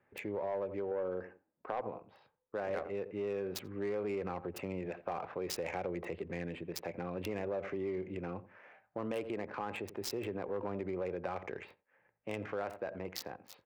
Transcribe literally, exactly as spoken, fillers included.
to all of your problems, right? Yeah. It is really an opportunity to thoughtfully say, how do we take advantage of this technology? And I'd love for you, you know, we're making a conscious decision that we're going to be late adopters. And for us, that makes sense.